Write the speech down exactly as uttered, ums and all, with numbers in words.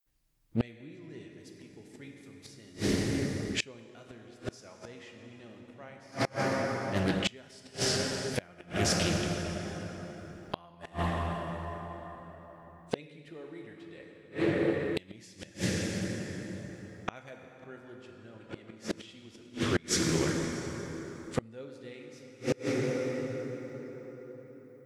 May we live as people freed from sin, showing others the salvation we know in Christ and the justice found in His kingdom. Amen. Thank you to our reader today, Emmy Smith. I've had the privilege of knowing Emmy since she was a preschooler. From those days,